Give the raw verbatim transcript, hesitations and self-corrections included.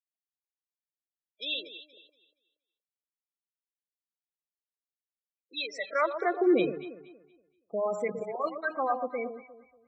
Isso. Isso, é pronto para comer. Com a cebola, coloca o tempero.